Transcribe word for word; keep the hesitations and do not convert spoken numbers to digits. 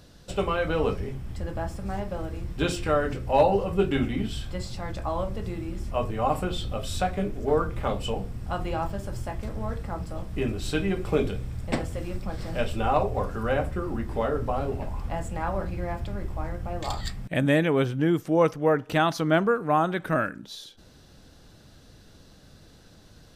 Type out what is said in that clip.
To the best of my ability. To the best of my ability. Discharge all of the duties. Discharge all of the duties. Of the office of Second Ward Council. Of the office of Second Ward Council. In the city of Clinton. In the city of Clinton. As now or hereafter required by law. As now or hereafter required by law. And then it was new Fourth Ward Council member Rhonda Kearns.